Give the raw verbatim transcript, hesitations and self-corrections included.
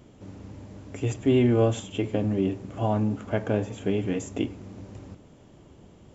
Crispy Roasted Chicken with Prawn Crackers is very tasty